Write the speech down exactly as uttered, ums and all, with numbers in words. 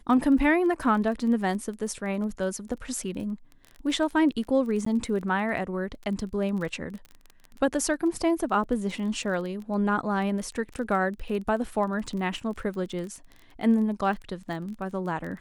On comparing the conduct and events of this reign with those of the preceding, we shall find equal reason to admire Edward and to blame Richard. But the circumstance of opposition surely will not lie in the strict regard paid by the former to national privileges, and the neglect of them by the latter.